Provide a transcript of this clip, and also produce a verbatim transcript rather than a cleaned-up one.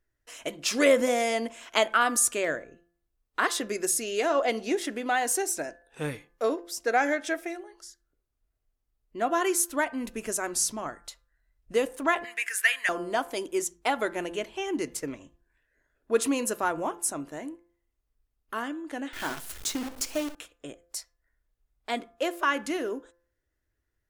and driven, and I'm scary. I should be the C E O, and you should be my assistant. Hey. Oops, did I hurt your feelings? Nobody's threatened because I'm smart. They're threatened because they know nothing is ever going to get handed to me. Which means if I want something, I'm going to have to take it. And if I do,